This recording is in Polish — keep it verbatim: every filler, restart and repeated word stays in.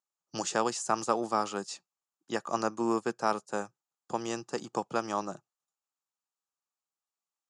Musiałeś sam zauważyć, jak one były wytarte, pomięte i poplamione.